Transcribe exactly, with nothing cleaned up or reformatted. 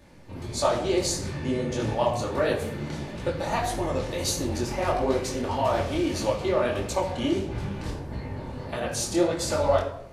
So yes, the engine loves a rev, but perhaps one of the best things is how it works in higher gears. Like here I am in top gear, and it still accelerates.